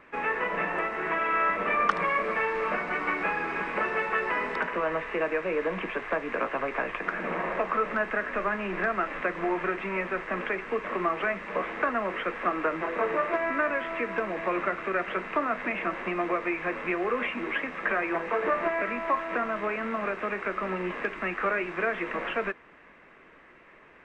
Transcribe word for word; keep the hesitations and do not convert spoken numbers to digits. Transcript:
Aktualności radiowe jedynki przedstawi Dorota Wojtalczyk. Okrutne traktowanie i dramat. Tak było w rodzinie zastępczej w Pucku. Małżeństwo stanęło przed sądem. Nareszcie w domu Polka, która przez ponad miesiąc nie mogła wyjechać z Białorusi, już jest w kraju. Riposta na wojenną retorykę komunistycznej Korei w razie potrzeby.